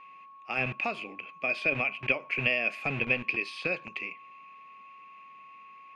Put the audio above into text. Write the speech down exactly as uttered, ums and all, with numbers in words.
I am puzzled by so much doctrinaire fundamentalist certainty.